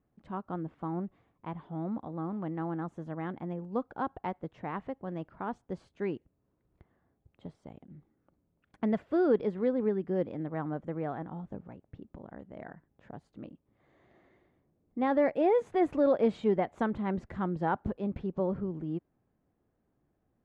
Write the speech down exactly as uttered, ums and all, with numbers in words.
talk on the phone at home alone when no one else is around, and they look up at the traffic when they cross the street. Just saying. And the food is really, really good in the realm of the real, and all the right people are there. Trust me. Now, there is this little issue that sometimes comes up in people who leave.